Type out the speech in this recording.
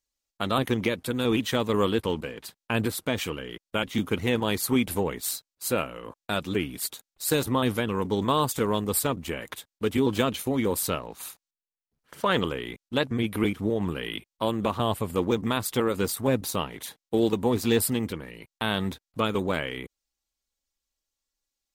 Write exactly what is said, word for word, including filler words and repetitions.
And I can get to know each other a little bit, and especially, that you could hear my sweet voice, so, at least, says my venerable master on the subject, but you'll judge for yourself. Finally, let me greet warmly, on behalf of the webmaster of this website, all the boys listening to me, and, by the way,